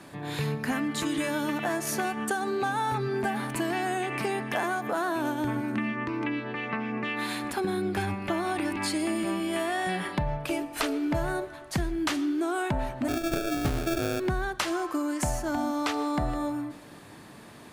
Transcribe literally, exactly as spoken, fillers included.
감추려 애썼던 마음 다 들킬까봐 도망가 버렸지. yeah. 깊은 밤 잠든 널 난 놔두고 있어.